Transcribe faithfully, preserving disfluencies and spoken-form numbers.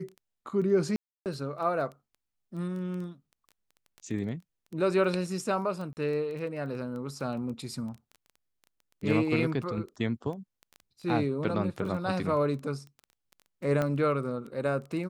curioso eso. Ahora, mmm, sí, dime. Los de Orcel sí estaban bastante geniales, a mí me gustaban muchísimo. Yo me acuerdo y, que tú un tiempo... Sí, ah, uno perdón, de mis perdón, personajes continúa. favoritos era un Yordle, era Tim